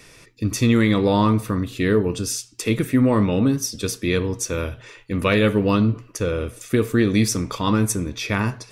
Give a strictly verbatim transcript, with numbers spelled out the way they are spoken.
Continuing along from here, we'll just take a few more moments to just be able to invite everyone to feel free to leave some comments in the chat.